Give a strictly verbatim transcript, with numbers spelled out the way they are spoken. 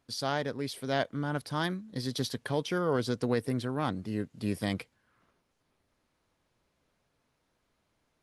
aside, at least for that amount of time? Is it just a culture, or is it the way things are run? Do you do you think?